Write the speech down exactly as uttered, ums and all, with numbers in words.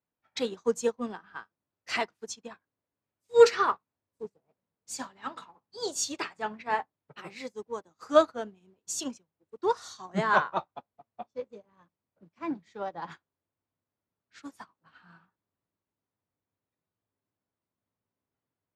这以后结婚了哈，开个夫妻店，夫唱妇随，小两口一起打江山，把日子过得和和美美、幸幸福福，多好呀！学姐啊，你看你说的，说早了哈。